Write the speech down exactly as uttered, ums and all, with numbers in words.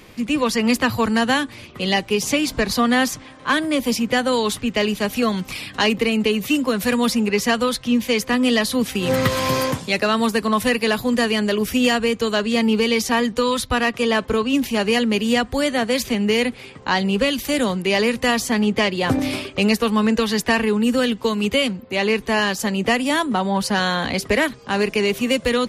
Positivos en esta jornada en la que seis personas han necesitado hospitalización. Hay treinta y cinco enfermos ingresados, quince están en las U C I. Y acabamos de conocer que la Junta de Andalucía ve todavía niveles altos para que la provincia de Almería pueda descender al nivel cero de alerta sanitaria. En estos momentos está reunido el Comité de Alerta Sanitaria. Vamos a esperar a ver qué decide, pero